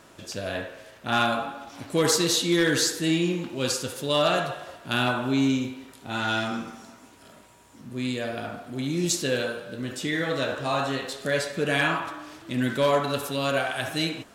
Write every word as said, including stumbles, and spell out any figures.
I should say. Uh, of course, this year's theme was the flood. Uh, we um, we uh, we used the, the material that Apologetics Press put out in regard to the flood. I, I think